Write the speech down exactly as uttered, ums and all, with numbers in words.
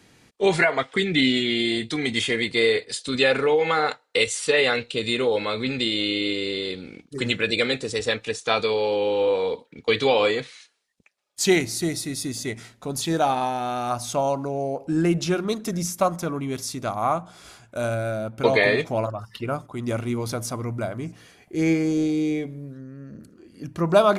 Oh, Fra, ma quindi tu mi dicevi che studi a Roma e sei anche di Roma, quindi, quindi Sì. praticamente sei sempre stato coi tuoi? Sì, sì, sì, sì, sì. Considera, sono leggermente distante dall'università, eh, Ok. però comunque ho la macchina, quindi arrivo senza problemi. E mm, il problema